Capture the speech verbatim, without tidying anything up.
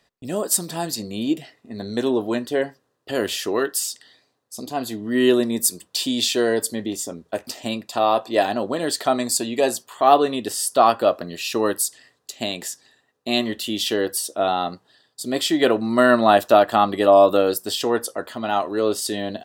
You know what sometimes you need in the middle of winter? A pair of shorts. Sometimes you really need some t-shirts, maybe some a tank top. Yeah, I know winter's coming, so you guys probably need to stock up on your shorts, tanks, and your t-shirts. Um, so make sure you go to merm life dot com to get all of those. The shorts are coming out really soon.